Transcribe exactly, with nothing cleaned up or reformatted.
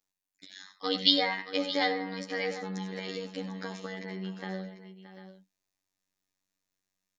Hoy día, este álbum no está disponible ya que nunca fue reeditado.